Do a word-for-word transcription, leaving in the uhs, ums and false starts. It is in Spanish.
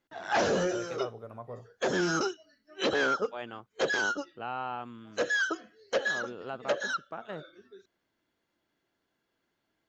¿Qué tal? Porque no me acuerdo. Bueno, la, bueno, la trama principal es